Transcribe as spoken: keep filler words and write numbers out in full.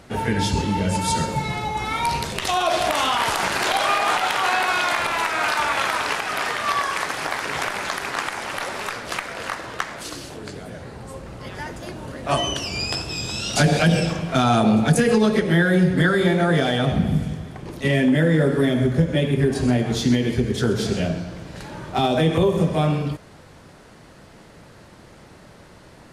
to finish what you guys have started. Oh, I, I, um, I take a look at Mary, Mary and Ariaya, and Mary R. Graham, who couldn't make it here tonight, but she made it to the church today. Uh, they both have done